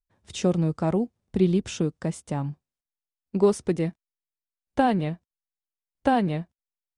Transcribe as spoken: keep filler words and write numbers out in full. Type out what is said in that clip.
в черную кору, прилипшую к костям. Господи! Таня! Таня!